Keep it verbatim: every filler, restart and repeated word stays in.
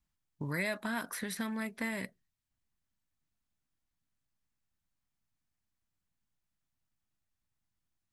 Redbox or something like that.